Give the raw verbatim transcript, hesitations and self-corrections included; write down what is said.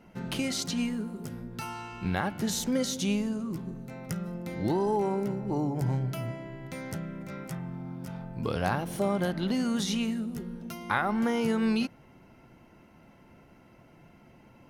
Kissed you, not dismissed you. Whoa, but I thought I'd lose you. I may amuse